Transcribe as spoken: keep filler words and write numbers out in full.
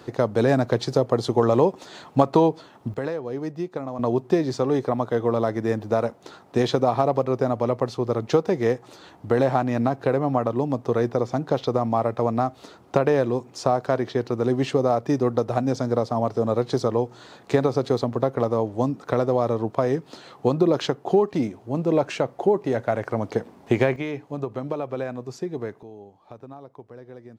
ಬೆಲೆಯನ್ನು ಖಚಿತಪಡಿಸಿಕೊಳ್ಳಲು ಮತ್ತು ಬೆಳೆ ವೈವಿಧ್ಯೀಕರಣವನ್ನು ಉತ್ತೇಜಿಸಲು ಈ ಕ್ರಮ ಕೈಗೊಳ್ಳಲಾಗಿದೆ ಎಂದಿದ್ದಾರೆ. ದೇಶದ ಆಹಾರ ಭದ್ರತೆಯನ್ನು ಬಲಪಡಿಸುವುದರ ಜೊತೆಗೆ ಬೆಳೆ ಹಾನಿಯನ್ನು ಕಡಿಮೆ ಮಾಡಲು ಮತ್ತು ರೈತರ ಸಂಕಷ್ಟದ ಮಾರಾಟವನ್ನು ತಡೆಯಲು ಸಹಕಾರಿ ಕ್ಷೇತ್ರದಲ್ಲಿ ವಿಶ್ವದ ಅತಿ ದೊಡ್ಡ ಧಾನ್ಯ ಸಂಗ್ರಹ ಸಾಮರ್ಥ್ಯವನ್ನು ರಚಿಸಲು ಕೇಂದ್ರ ಸಚಿವ ಸಂಪುಟ ಕಳೆದ ಒಂದು ಕಳೆದ ವಾರ ರೂಪಾಯಿ ಒಂದು ಲಕ್ಷ ಕೋಟಿ ಒಂದು ಲಕ್ಷ ಕೋಟಿಯ ಕಾರ್ಯಕ್ರಮಕ್ಕೆ. ಹೀಗಾಗಿ ಒಂದು ಬೆಂಬಲ ಬೆಲೆ ಅನ್ನೋದು ಸಿಗಬೇಕು. ಹದಿನಾಲ್ಕು ಬೆಳೆಗಳಿಗೆ